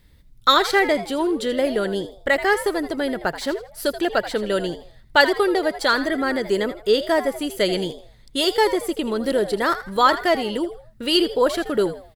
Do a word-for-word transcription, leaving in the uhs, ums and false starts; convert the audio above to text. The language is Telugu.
ఆషాఢ జూన్ జూలైలోని ప్రకాశవంతమైన పక్షం శుక్లపక్షంలోని పదకొండవ చాంద్రమాన దినం ఏకాదశి శయని, ఏకాదశికి ముందురోజున వార్కారీలు వీరి పోషకుడు